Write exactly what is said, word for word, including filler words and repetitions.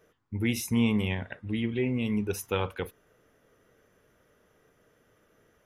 Выяснение, выявление недостатков.